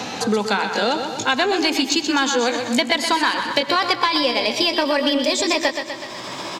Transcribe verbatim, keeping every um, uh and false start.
blocată, avem un deficit major de personal. Pe toate palierele, fie că vorbim de judecători,